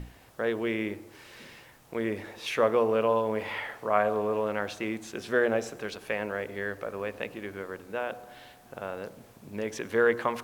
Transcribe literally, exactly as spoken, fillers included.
right? We we struggle a little and we writhe a little in our seats. It's very nice that there's a fan right here, by the way. Thank you to whoever did that. Uh, that makes it very comfortable.